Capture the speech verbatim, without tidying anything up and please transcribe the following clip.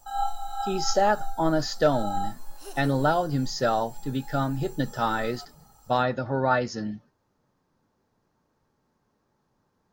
He sat on a stone and allowed himself to become hypnotized by the horizon.